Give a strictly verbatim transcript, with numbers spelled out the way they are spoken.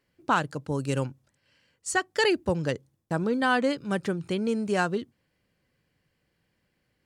பார்க்க போகிறோம். சர்க்கரை பொங்கல் தமிழ்நாடு மற்றும் தென்னிந்தியாவில்